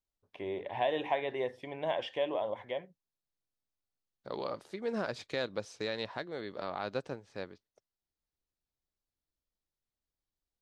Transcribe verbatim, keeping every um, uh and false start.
اوكي، هل الحاجة ديت في منها اشكال واحجام؟ هو في منها اشكال، بس يعني حجم بيبقى عادة ثابت.